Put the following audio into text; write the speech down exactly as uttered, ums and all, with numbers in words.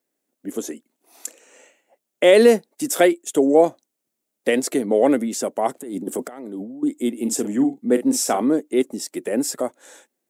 Vi får se. Alle de tre store danske morgenaviser bragte i den forgangne uge et interview med den samme etniske dansker,